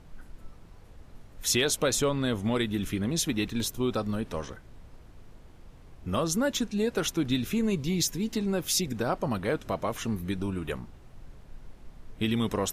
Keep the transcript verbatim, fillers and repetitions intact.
Все спасенные в море дельфинами свидетельствуют одно и то же. Но значит ли это, что дельфины действительно всегда помогают попавшим в беду людям? Или мы просто